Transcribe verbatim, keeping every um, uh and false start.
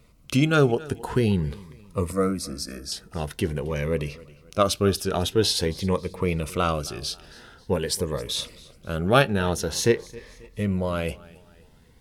Do you know what the Queen of Roses is? Oh, I've given it away already. That was supposed to. I was supposed to say, do you know what the Queen of Flowers is? Well, it's the rose. And right now, as I sit in my